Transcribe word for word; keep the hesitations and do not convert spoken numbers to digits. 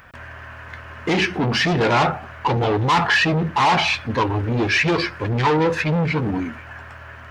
És considerat com el màxim as de l'aviació espanyola fins avui.